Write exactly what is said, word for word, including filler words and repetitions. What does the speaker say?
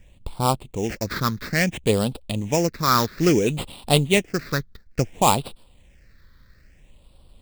particles of some transparent and volatile fluids, and yet reflect the white